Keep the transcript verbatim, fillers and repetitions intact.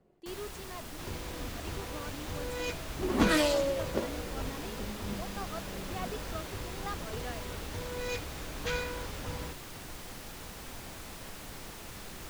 तिरुचिमा दिनभरिको गर्मीपछि अत्याधिक प्रतिकूलता भइरहेको